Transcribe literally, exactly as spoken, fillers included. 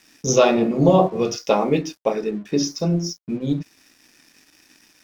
Seine Nummer wird damit bei den Pistons nie